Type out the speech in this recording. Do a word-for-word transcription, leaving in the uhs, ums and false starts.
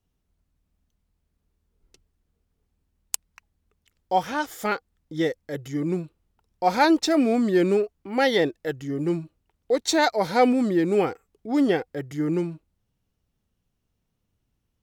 Ɔha fa yɛ aduonum. Ɔha nkyɛmu mmienu ma yɛn aduonum. Wokyɛ ɔha mu mmienu a, wonya aduonum.